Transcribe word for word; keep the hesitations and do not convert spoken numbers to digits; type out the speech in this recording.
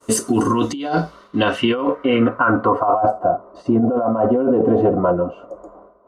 Urrutia nació en Antofagasta, siendo la mayor de tres hermanos.